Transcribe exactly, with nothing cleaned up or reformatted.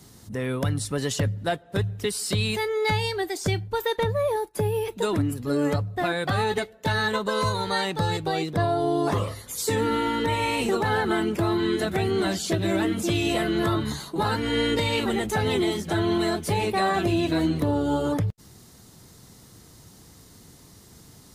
There once was a ship that put to sea. The name of the ship was the Billy O' Tea. The winds blew up her bow, up down, oh blow, my boy, boys blow. Soon may the whaleman come to bring us sugar and tea and rum. One day when the tonguing is done, we'll take our leave and go.